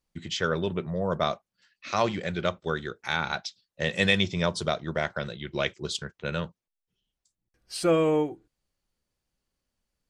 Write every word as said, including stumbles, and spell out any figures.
you could share a little bit more about how you ended up where you're at, and, and anything else about your background that you'd like listeners to know. So